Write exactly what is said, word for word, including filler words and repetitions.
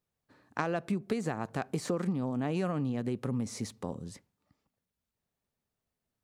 alla più pesata e sorniona ironia dei Promessi Sposi.